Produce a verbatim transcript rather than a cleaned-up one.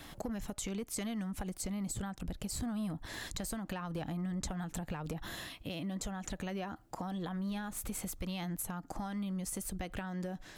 come faccio io lezione non fa lezione nessun altro, perché sono io, cioè sono Claudia e non c'è un'altra Claudia, e non c'è un'altra Claudia con la mia stessa esperienza, con il mio stesso background